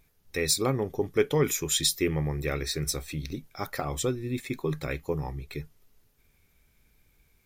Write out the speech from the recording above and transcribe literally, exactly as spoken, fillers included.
Tesla non completò il suo sistema mondiale senza fili a causa di difficoltà economiche.